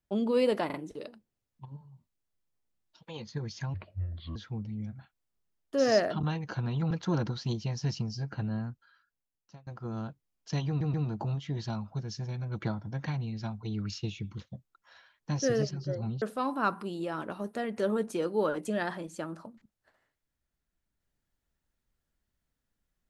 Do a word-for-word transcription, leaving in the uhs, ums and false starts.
同归的感觉。哦，他们也是有相同之处的，原来。只是对，他们可能用做的都是一件事情，只是可能在那个在用用用的工具上，或者是在那个表达的概念上会有些许不同，但实际对对对，上是同一。就是方法不一样，然后但是得出的结果竟然很相同。